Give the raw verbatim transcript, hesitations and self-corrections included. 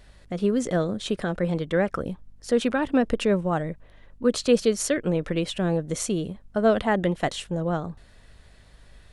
That he was ill, she comprehended directly, so she brought him a pitcher of water, which tasted certainly pretty strong of the sea, although it had been fetched from the well.